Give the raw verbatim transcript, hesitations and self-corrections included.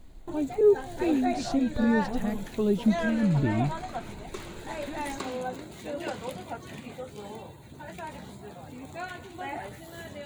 Are you being simply as tactful as you can be?